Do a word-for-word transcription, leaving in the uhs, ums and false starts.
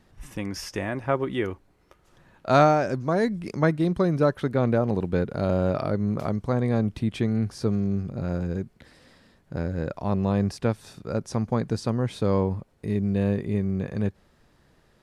things stand. How about you? Uh, my my game playing's actually gone down a little bit. Uh, I'm I'm planning on teaching some uh, uh, online stuff at some point this summer. So in uh, in in a